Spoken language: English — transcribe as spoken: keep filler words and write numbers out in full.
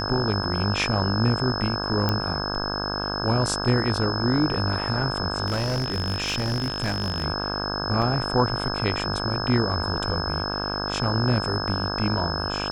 Bowling Green shall never be grown up. Whilst there is a rood and a half of land in the Shandy family, thy fortifications, my dear Uncle Toby, shall never be demolished.